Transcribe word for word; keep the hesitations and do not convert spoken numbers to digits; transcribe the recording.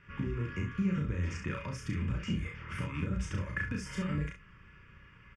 In ihre Welt der Osteopathie. Vom Nerd Talk bis zur Anekdote.